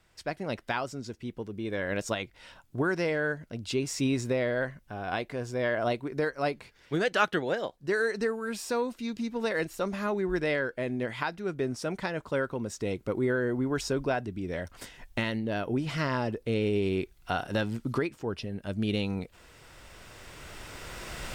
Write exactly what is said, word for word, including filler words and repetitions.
expecting like thousands of people to be there, and it's like we're there, like J C's there, uh, Ika's there, like they're like we met Doctor Will. There, there were so few people there, and somehow we were there, and there had to have been some kind of clerical mistake, but we were we were so glad to be there, and uh, we had a uh, the great fortune of meeting